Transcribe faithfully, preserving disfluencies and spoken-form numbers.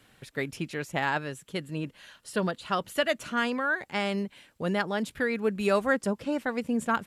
first grade teachers have as kids need so much help. Set a timer, and when that lunch period would be over, it's okay if everything's not